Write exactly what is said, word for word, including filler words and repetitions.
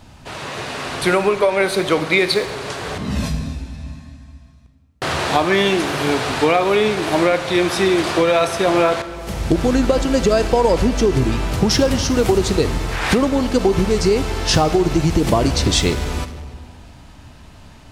তৃণমূল কংগ্রেসে যোগ দিয়েছে। আমি গোড়াগড়ি আমরা টিএমসি করে আসছি। আমরা উপনির্বাচনে জয়ের পর অধীর চৌধুরী হুঁশিয়ারির সুরে বলেছিলেন, তৃণমূলকে বোধিবে যে সাগর দিঘিতে বাড়ি ছেসে।